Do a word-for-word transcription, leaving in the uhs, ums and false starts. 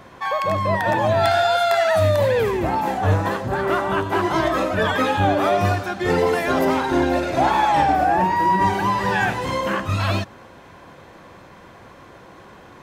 Oh, it's a beautiful day outside.